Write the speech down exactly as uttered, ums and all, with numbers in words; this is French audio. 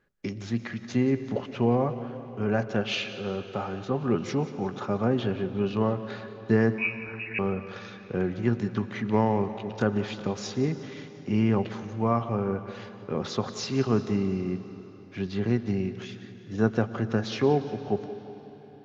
exécuter pour toi euh, la tâche. Euh, par exemple, l'autre jour, pour le travail, j'avais besoin d'aide pour euh, euh, lire des documents euh, comptables et financiers et en pouvoir euh, euh, sortir des, je dirais, des, des interprétations pour comprendre